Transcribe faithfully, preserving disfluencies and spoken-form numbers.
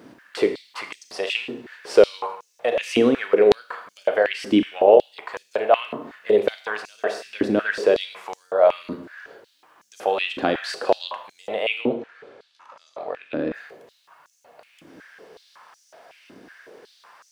to, to get position. So at a ceiling, it wouldn't work, but a very steep wall, it could put it on. And in fact, there's another, there's another setting for um, the foliage types called min angle. Uh, where did I?